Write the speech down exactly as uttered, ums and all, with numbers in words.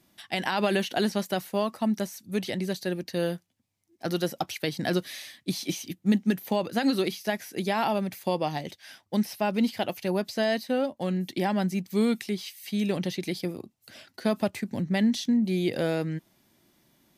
ein Aber löscht alles, was davor kommt, das würde ich an dieser Stelle bitte, also das abschwächen. Also ich, ich mit, mit Vorbehalt, sagen wir so, ich sag's ja, aber mit Vorbehalt. Und zwar bin ich gerade auf der Webseite und ja, man sieht wirklich viele unterschiedliche Körpertypen und Menschen, die ähm,